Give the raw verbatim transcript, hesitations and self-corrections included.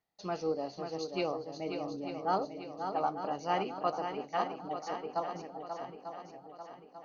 mesures de gestió mediambiental que l'empresari pot aplicar en executar l'empresa.